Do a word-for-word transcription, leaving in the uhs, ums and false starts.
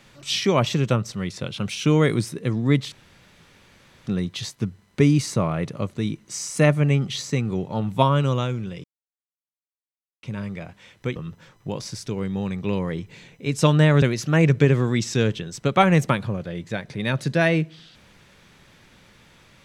Sure, I should have done some research. I'm sure it was originally just the B-side of the seven-inch single on vinyl only, In Anger. But um, What's the Story, Morning Glory, it's on there, so it's made a bit of a resurgence. But Boneheads Bank Holiday, exactly. Now today,